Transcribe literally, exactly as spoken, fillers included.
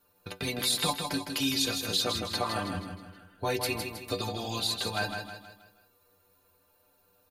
I've been stopped at Giza for some time, waiting for the wars to end.